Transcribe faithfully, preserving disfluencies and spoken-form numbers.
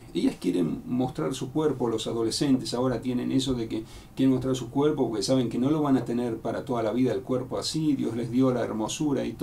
Ellas quieren mostrar su cuerpo, los adolescentes ahora tienen eso de que quieren mostrar su cuerpo porque saben que no lo van a tener para toda la vida el cuerpo así, Dios les dio la hermosura y todo.